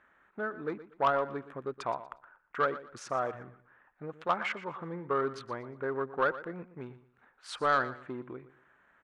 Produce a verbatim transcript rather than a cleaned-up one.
Snert leaped wildly for the top, Drake beside him. In the flash of a hummingbird's wing, they were griping me, swearing feebly.